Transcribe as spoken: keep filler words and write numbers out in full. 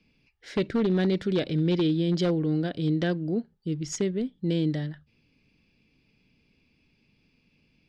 Ffe tulima ne tulya emmere ey'enjawulo nga endaggu, ebisebe n'endala.